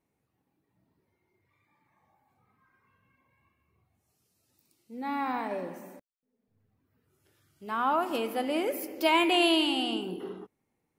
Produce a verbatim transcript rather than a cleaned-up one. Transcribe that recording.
Nice. Now Hazel is standing.